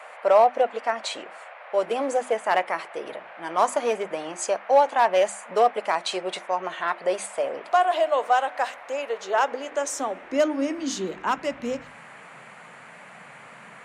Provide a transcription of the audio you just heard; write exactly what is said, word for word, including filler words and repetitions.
Próprio aplicativo. Podemos acessar a carteira na nossa residência ou através do aplicativo de forma rápida e célere. Para renovar a carteira de habilitação pelo M G App,